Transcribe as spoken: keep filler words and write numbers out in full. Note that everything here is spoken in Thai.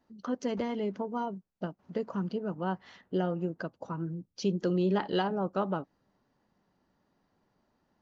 เข้าใจได้เลยเพราะว่าแบบด้วยความที่แบบว่าเราอยู่กับความชินตรงนี้ละแล้วเราก็แบบ